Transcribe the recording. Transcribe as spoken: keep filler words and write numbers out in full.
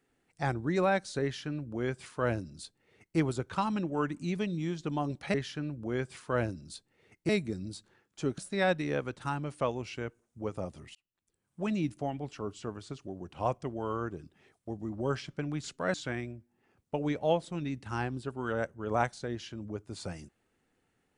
and relaxation with friends. It was a common word even used among pagans with friends, pagans, to express the idea of a time of fellowship with others. We need formal church services where we're taught the word and where we worship and we spread sing, but we also need times of re relaxation with the saints.